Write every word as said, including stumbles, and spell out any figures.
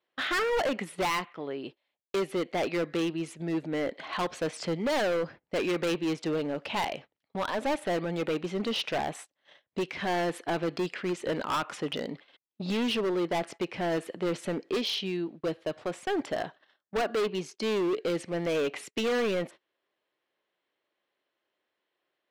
How exactly is it that your baby's movement helps us to know that your baby is doing okay? Well, as I said, when your baby's in distress because of a decrease in oxygen, usually that's because there's some issue with the placenta. What babies do is when they experience